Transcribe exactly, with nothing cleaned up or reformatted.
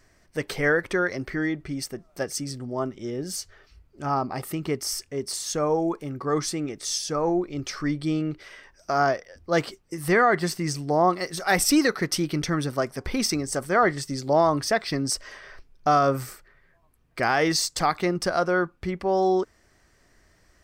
the character and period piece that, that season one is. Um, I think it's it's so engrossing. It's so intriguing. Uh, like there are just these long. I see the critique in terms of like the pacing and stuff. There are just these long sections of guys talking to other people.